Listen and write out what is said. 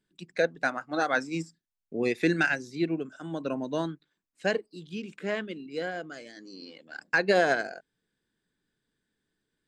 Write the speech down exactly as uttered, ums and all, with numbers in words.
كيت كات بتاع محمود عبد العزيز، وفيلم على الزيرو لمحمد رمضان، فرق جيل كامل، يا ما يعني حاجه.